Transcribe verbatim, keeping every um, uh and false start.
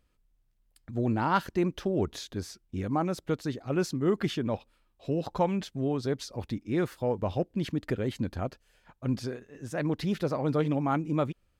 wo nach dem Tod des Ehemannes plötzlich alles Mögliche noch hochkommt, wo selbst auch die Ehefrau überhaupt nicht mit gerechnet hat. Und es ist ein Motiv, das auch in solchen Romanen immer wieder